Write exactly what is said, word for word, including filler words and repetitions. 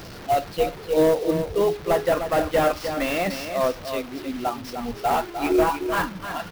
uh, cek uh, untuk pelajar-pelajar S M E S uh, cek bilang semula kiraan